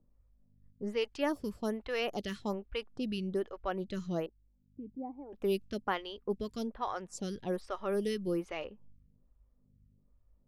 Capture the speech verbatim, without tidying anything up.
যেতিয়া শোষণটোৱে এটা সংপৃক্তি বিন্দুত উপনীত হয়, তেতিয়াহে অতিৰিক্ত পানী উপকণ্ঠ অঞ্চল আৰু চহৰলৈ বৈ যায়।